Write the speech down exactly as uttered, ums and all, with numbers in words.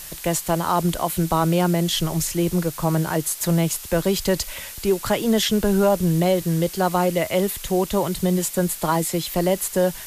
Gestern Abend offenbar mehr Menschen ums Leben gekommen als zunächst berichtet. Die ukrainischen Behörden melden mittlerweile elf Tote und mindestens dreißig Verletzte.